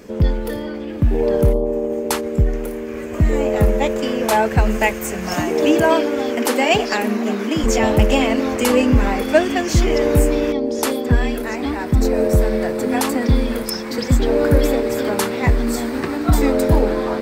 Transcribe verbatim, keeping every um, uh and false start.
I'm Becky, welcome back to my vlog, and today I'm in Lijiang again doing my photo shoots. This time I have chosen the Tibetan traditional crucifix from hat to tool.